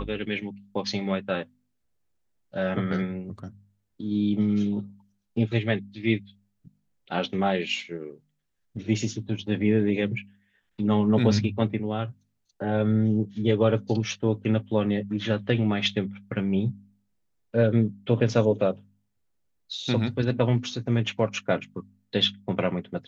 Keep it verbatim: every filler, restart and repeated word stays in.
ver mesmo o kickboxing e Muay Thai. Ok, Um, ok. e hum, infelizmente, devido às demais eh, vicissitudes da vida, digamos, não, não consegui Uhum. continuar. Um, e agora, como estou aqui na Polónia e já tenho mais tempo para mim, um, estou a pensar voltar. Só que Uhum. depois acabam por ser também desportos caros, porque tens que comprar muito material.